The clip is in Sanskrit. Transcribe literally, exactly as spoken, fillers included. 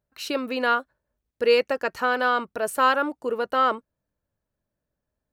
साक्ष्यं विना प्रेतकथानां प्रसारं कुर्वताम्।